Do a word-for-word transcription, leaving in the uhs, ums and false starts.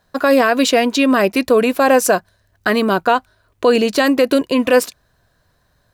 म्हाका ह्या विशयांची म्हायती थोडी फार आसा आनी म्हाका पयलींच्यान तेतूंत इंट्रस्ट